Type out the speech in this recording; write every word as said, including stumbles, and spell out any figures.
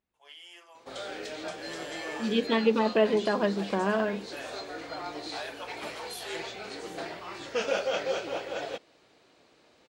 Disse que vai apresentar o resultado.